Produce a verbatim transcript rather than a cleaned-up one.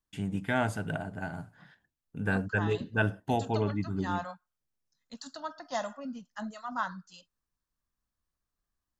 vicini di casa, da da da dalle Okay, dal tutto popolo di molto dove vivo. chiaro. È tutto molto chiaro, quindi andiamo avanti.